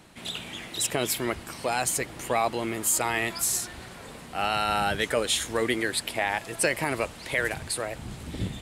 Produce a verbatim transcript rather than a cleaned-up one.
This comes from a classic problem in science. Uh, they call it Schrodinger's cat. It's a kind of a paradox, right?